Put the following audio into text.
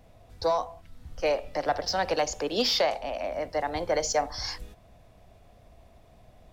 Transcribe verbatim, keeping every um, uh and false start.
che per la persona che la esperisce è veramente, Alessia,